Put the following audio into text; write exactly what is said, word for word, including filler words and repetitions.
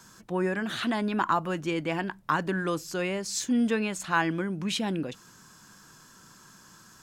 보혈은 하나님 아버지에 대한 아들로서의 순종의 삶을 무시한 것입니다.